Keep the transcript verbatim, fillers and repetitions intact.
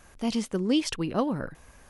That is the least we owe her.